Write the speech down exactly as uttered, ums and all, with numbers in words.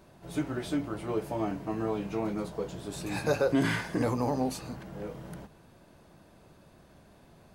Super to Super is really fun. I'm really enjoying those clutches this season. No normals? Yep.